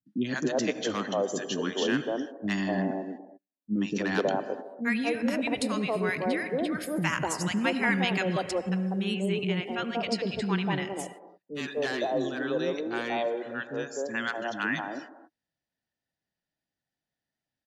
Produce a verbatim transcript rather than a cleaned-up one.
you have to take charge of the situation and make it happen. Are you, have you been told before, you're, you were fast. Like, my hair and makeup looked amazing, and it felt like it took you twenty minutes. And I literally, I've heard this time after time.